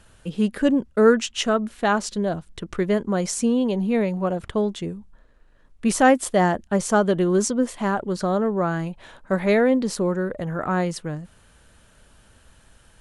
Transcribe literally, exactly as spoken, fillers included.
He couldn't urge Chub fast enough to prevent my seeing and hearing what I've told you. Besides that, I saw that Elizabeth's hat was on awry, her hair in disorder, and her eyes red.